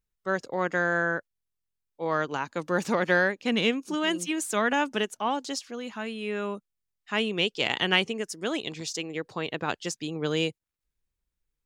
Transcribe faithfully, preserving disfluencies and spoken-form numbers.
birth order or lack of birth order can influence mm-hmm. you, sort of, but it's all just really how you how you make it. And I think it's really interesting, your point about just being really